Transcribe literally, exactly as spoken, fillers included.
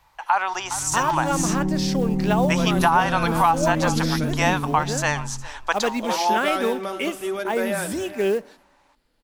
utterly sinless. He died on the cross not just to forgive our sins, but to Aber die Beschneidung ist ein Siegel